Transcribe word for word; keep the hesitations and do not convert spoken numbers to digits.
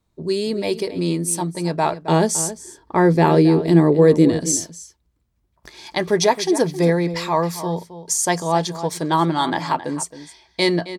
we make it mean something about us, our value, and our worthiness. And projection is a very powerful psychological phenomenon that happens in